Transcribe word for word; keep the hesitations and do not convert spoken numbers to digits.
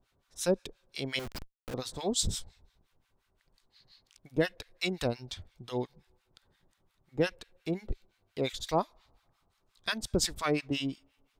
set image resource, get intent dot get int extra, and specify the